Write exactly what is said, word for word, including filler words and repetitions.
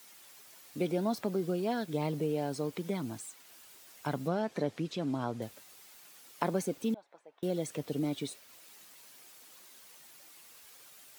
Bet dienos pabaigoje gelbėja zolpidemas, arba trapyčia Malbek, arba septynios pasakėlės keturmečius